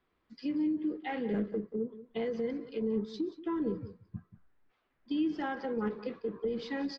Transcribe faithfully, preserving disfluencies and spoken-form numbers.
given to elder people as an energy tonic. These are the market preparations